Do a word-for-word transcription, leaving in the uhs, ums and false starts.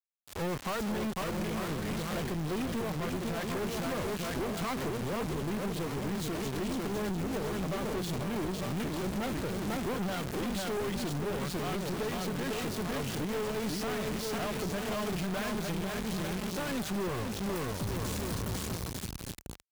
or hardening, hardening, that can lead to a heart attack or stroke. We'll talk with world leaders of the research team to learn more about this new, new method. We'll have these stories and more on today's edition of V O A Science, Health and Technology Magazine, Science World.